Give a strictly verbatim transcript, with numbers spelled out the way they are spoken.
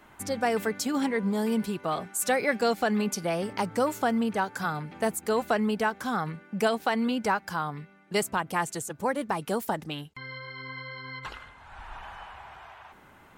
by over two hundred million people. Start your GoFundMe today at GoFundMe dot com. That's GoFundMe dot com. GoFundMe dot com. This podcast is supported by GoFundMe.